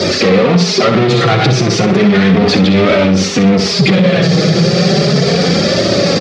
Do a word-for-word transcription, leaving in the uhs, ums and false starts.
scales? Are those practices something you're able to do as things get